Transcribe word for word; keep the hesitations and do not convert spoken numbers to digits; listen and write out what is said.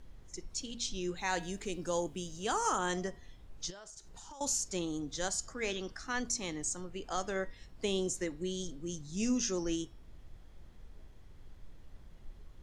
to teach you how you can go beyond just posting, just creating content, and some of the other things that we we usually